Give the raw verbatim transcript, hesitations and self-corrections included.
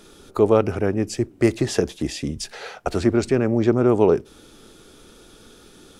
kovat hranici pět set tisíc a to si prostě nemůžeme dovolit.